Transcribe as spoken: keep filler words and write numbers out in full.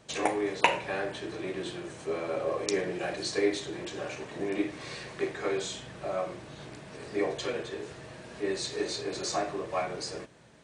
strongly as I can to the leaders of uh, here in the United States, to the international community, because um, the alternative is, is, is a cycle of violence that